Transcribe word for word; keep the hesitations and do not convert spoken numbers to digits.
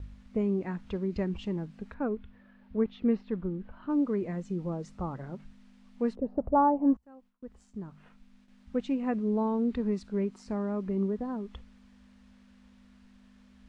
thing after redemption of the coat, which Mister Booth, hungry as he was thought of, was to supply himself with snuff, which he had long to his great sorrow been without.